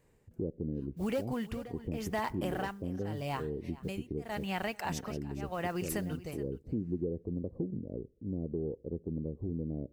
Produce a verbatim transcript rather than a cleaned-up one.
Gure kulturan ez da erranbezalea. Mediterraniarrek askoz gehiago erabiltzen dute.